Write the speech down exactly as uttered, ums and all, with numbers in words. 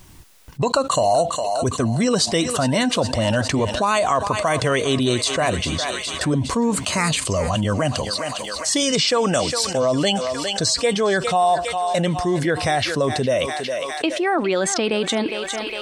Book a call with the Real Estate Financial Planner to apply our proprietary eighty-eight strategies to improve cash flow on your rentals. See the show notes for a link to schedule your call and improve your cash flow today. If you're a real estate agent